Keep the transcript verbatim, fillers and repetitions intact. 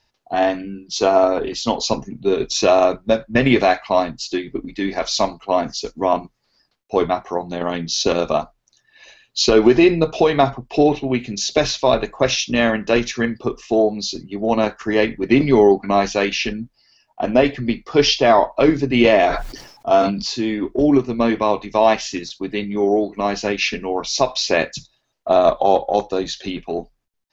and uh, it's not something that uh, many of our clients do, but we do have some clients that run POIMAPA on their own server. So within the POIMAPA portal, we can specify the questionnaire and data input forms that you want to create within your organization, and they can be pushed out over the air um, to all of the mobile devices within your organization or a subset uh, of, of those people.